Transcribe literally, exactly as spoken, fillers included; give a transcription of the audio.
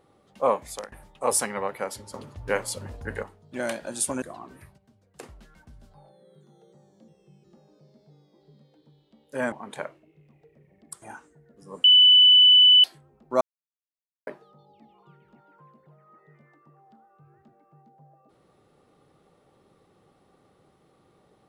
Oh, sorry. I was thinking about casting something. Yeah, sorry. Here you go. Yeah, right. I just wanted to go on. And on tap. Yeah. Right.